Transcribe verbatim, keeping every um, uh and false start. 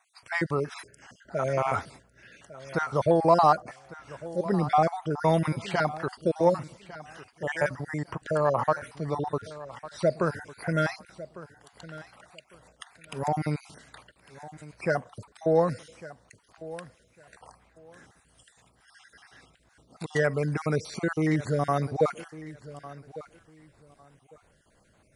favorite. Uh, there's a whole lot. Open your Bible to Romans chapter four as we prepare our hearts for the Lord's Supper tonight. Romans chapter four. We have been doing a series on what